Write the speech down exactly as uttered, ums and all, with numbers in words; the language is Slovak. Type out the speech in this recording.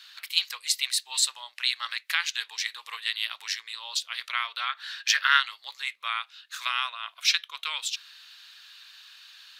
K týmto istým spôsobom prijímame každé Božie dobrodenie a Božiu milosť a je pravda, že áno, modlitba, chvála a všetko to,